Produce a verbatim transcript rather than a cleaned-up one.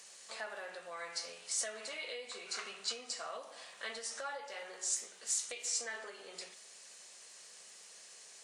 covered under warranty. So we do urge you to be gentle and just guide it down and fit snugly into